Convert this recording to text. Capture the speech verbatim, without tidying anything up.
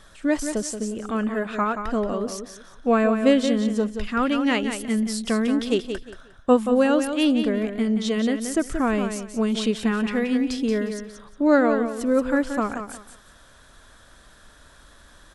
restlessly on her hot pillows, while visions of pounding ice and stirring cake, of Will's anger and Janet's surprise when she found her in tears, whirled through her thoughts.